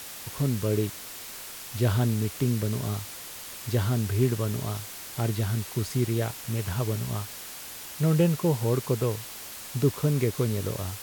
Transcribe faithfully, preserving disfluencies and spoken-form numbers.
ᱠᱷᱚᱱ ᱵᱟᱹᱲᱤᱡ ᱡᱟᱦᱟᱱ ᱢᱤᱴᱤᱝ ᱵᱟᱹᱱᱩᱜᱼᱟ, ᱡᱟᱦᱟᱱ ᱵᱷᱤᱲ ᱵᱟᱹᱱᱩᱜᱼᱟ ᱟᱨ ᱡᱟᱦᱟᱱ ᱠᱩᱥᱤ ᱨᱮᱭᱟᱜ ᱢᱮᱫᱦᱟ ᱵᱟᱹᱱᱩᱜᱼᱟ ᱾ ᱱᱚᱸᱰᱮᱱ ᱠᱚ ᱦᱚᱲ ᱠᱚᱫᱚ ᱫᱩᱠᱷᱟᱹᱱ ᱜᱮᱠᱚ ᱧᱮᱞᱚᱜᱼᱟ ᱾